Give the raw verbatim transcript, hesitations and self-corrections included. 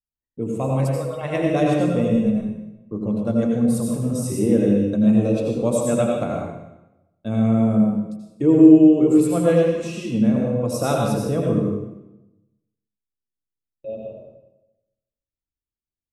Eu falo mais pela minha realidade também, né? Por conta da minha condição financeira e da minha realidade que eu posso me adaptar. Ah, eu, eu fiz uma viagem para o Chile, né? O ano passado, em setembro.